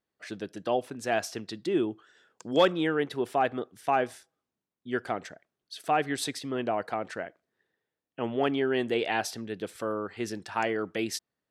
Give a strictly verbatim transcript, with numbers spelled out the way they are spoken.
that the Dolphins asked him to do one year into a five five year contract. It's a five year, sixty million dollars contract. And one year in, they asked him to defer his entire base